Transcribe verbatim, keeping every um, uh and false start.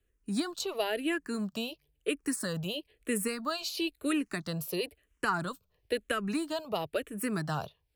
یِم چھِ واریاہ قۭمتی اقتصٲدی تہٕ زیبٲئشی کُلۍ کٹٮ۪ن سۭتۍ تعارُف تہٕ تبلیغن باپتھ ذمہٕ دار۔